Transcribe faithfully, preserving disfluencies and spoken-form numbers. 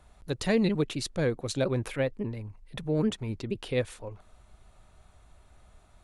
The tone in which he spoke was low and threatening. It warned me to be careful.